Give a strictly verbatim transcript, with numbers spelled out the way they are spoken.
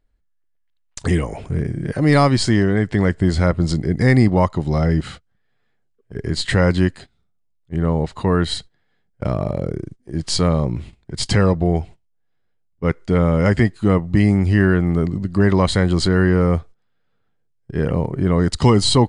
you know, I mean, obviously, if anything like this happens in, in any walk of life, it's tragic. You know, of course, uh, it's um, it's terrible. But uh, I think uh, being here in the, the greater Los Angeles area, you know, you know, it's close, it's so